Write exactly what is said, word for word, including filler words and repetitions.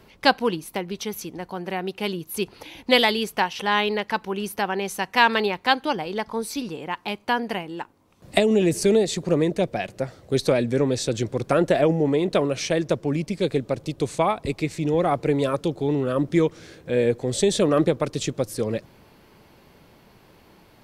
Capolista il vice sindaco Andrea Michalizzi. Nella lista Schlein, capolista Vanessa Camani, accanto a lei la consigliera Etta Andrella. È un'elezione sicuramente aperta, questo è il vero messaggio importante, è un momento, è una scelta politica che il partito fa e che finora ha premiato con un ampio eh, consenso e un'ampia partecipazione.